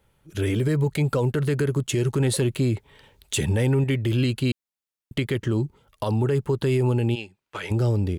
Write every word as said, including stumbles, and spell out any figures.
Railway booking counter దగ్గరకు చేరుకునేసరికి చెన్నై నుండి ఢిల్లీకి టిక్కెట్లు అమ్ముడైపోతాయేమోనని భయంగా ఉంది.